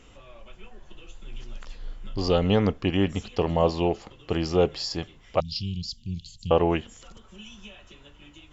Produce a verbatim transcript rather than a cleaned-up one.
замена передних тормозов при записи паджеро спорт два